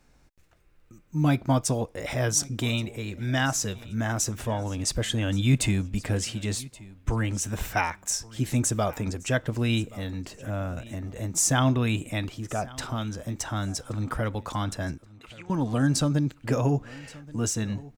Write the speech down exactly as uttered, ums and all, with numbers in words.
Mike Mutzel has gained a massive, massive following, especially on YouTube, because he just brings the facts. He thinks about things objectively and uh, and and soundly, and he's got tons and tons of incredible content. If you want to learn something, go listen